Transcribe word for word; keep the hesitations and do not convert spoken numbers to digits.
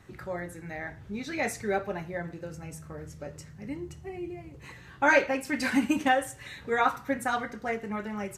chords in there. Usually I screw up when I hear them do those nice chords, but I didn't today. All right, thanks for joining us. We're off to Prince Albert to play at the Northern Lights